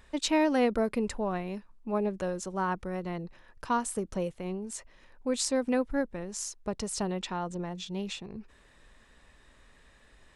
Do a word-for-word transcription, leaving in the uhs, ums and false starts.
In the chair lay a broken toy, one of those elaborate and costly playthings which serve no purpose but to stun a child's imagination.